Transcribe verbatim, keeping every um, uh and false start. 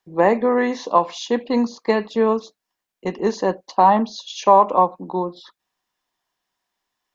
vagaries of shipping schedules, it is at times short of goods.